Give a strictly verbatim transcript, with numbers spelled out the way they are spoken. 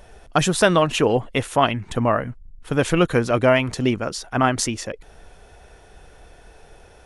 I shall send on shore, if fine, tomorrow, for the feluccas are going to leave us, and I am seasick.